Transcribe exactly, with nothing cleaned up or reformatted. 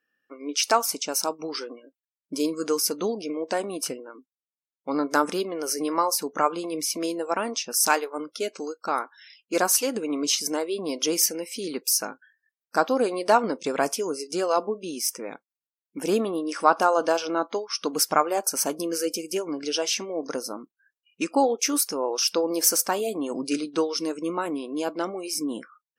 Мечтал сейчас об ужине. День выдался долгим и утомительным. Он одновременно занимался управлением семейного ранчо Салливан Кеттл и Ка и расследованием исчезновения Джейсона Филлипса, которое недавно превратилось в дело об убийстве. Времени не хватало даже на то, чтобы справляться с одним из этих дел надлежащим образом, и Коул чувствовал, что он не в состоянии уделить должное внимание ни одному из них.